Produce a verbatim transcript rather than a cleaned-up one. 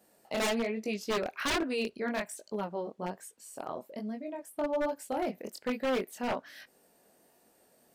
And I'm here to teach you how to be your next level luxe self and live your next level luxe life. It's pretty great. So